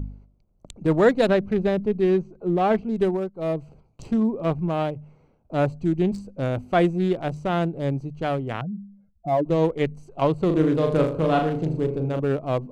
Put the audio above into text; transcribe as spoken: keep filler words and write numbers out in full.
the work that I presented is largely the work of two of my uh, students, uh, Faizi Hassan and Zichao Yan, although it's also the result of collaborations with a number of